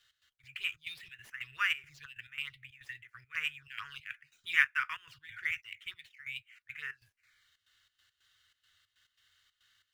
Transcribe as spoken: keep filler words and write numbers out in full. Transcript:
if you can't use him in the same way, if he's going to demand to be used in a different way, you not only have to, you have to almost recreate that chemistry because